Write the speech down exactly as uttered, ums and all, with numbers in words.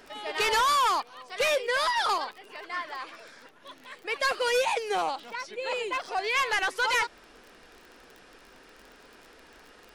¡Que no! ¡Que no! ¡Me estás jodiendo! ¡Me estás jodiendo! ¡Nosotras!